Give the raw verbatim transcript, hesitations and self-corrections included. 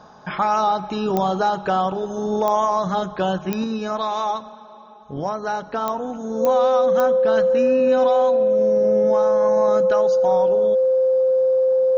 وذكروا الله كثيرا وذكروا الله كثيرا وانتصروا